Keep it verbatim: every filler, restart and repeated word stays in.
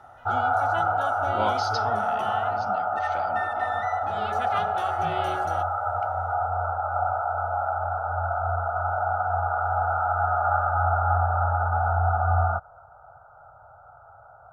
Lost time is never found again.